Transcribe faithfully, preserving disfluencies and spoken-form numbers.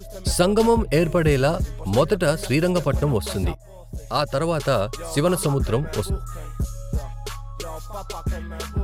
సంగమం ఏర్పడేలా మొదట శ్రీరంగపట్నం వస్తుంది. ఆ తర్వాత శివనసముద్రం వస్తుంది.